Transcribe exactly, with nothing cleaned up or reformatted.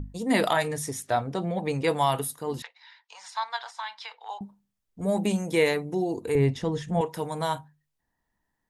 Yine aynı sistemde mobbinge maruz kalacak. İnsanlara sanki o mobbinge, bu e, çalışma ortamına